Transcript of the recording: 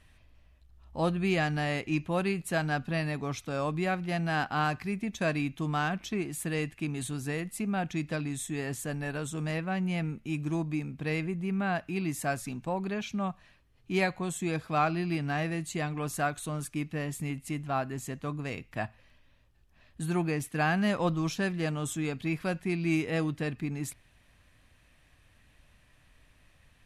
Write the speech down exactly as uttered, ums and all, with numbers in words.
Odbijana je i poricana pre nego što je objavljena, a kritičari i tumači s retkim izuzecima čitali su je sa nerazumevanjem i grubim previdima ili sasvim pogrešno, iako su je hvalili najveći anglosaksonski pesnici dvadesetog veka. S druge strane, oduševljeno su je prihvatili Euterpini